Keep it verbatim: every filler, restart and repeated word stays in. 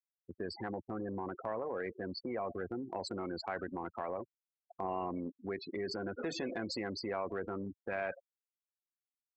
with this Hamiltonian Monte Carlo, or H M C algorithm, also known as hybrid Monte Carlo, um, which is an efficient M C M C algorithm that